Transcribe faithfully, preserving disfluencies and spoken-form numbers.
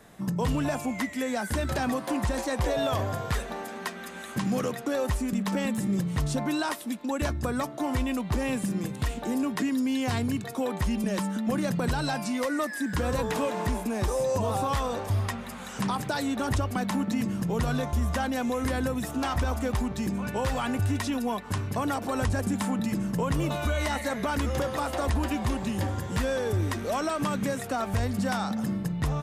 Ó múlẹ̀ fún bricklayer, same time ó tún jẹ́ṣẹ́ tailor. Mo rò pé o ti repent ni. Ṣebí last week mo rí ẹ pẹ̀lú ọkùnrin nínú Benz mi. Inú bí mi, I need cold Guinness. Mo rí ẹ pẹ̀lú Alhaji olóòtú bẹ̀rẹ̀ gold business. Mo sọ o. After you don't chop my goodie, oh lole kiss Daniel Moriello with snap L K Kudi. Oh and the kitchen one, unapologetic foodie. Oh need prayers and buy me pay pastor goody goody. Yeah, all of my guests Scavenger.